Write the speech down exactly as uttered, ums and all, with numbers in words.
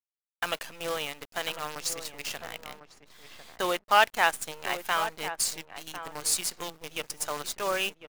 I'm a chameleon depending on which situation I'm in. So with podcasting, I found it to be the most suitable medium to tell a story